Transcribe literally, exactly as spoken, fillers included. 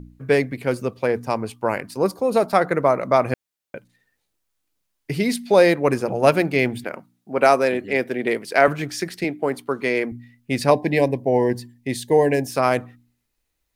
big because of the play of Thomas Bryant. So let's close out talking about, about him. He's played, what is it, eleven games now without Anthony Davis, averaging sixteen points per game. He's helping you on the boards. He's scoring inside.